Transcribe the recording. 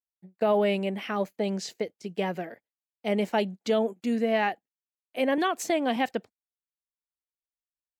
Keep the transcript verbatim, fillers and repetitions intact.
going and how things fit together. And if I don't do that, and I'm not saying I have to